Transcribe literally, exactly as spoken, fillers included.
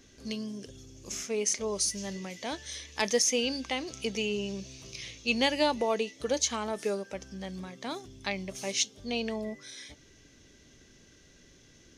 Brightening ఫేస్లో వస్తుందన్నమాట. At the same time ఇది ఇన్నర్గా బాడీకి కూడా చాలా ఉపయోగపడుతుంది అనమాట. అండ్ ఫస్ట్ నేను